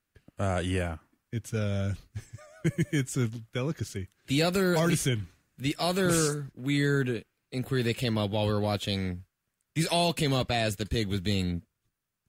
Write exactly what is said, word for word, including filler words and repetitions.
Uh, yeah. It's a, it's a delicacy. The other... Artisan. The, the other weird inquiry that came up while we were watching... These all came up as the pig was being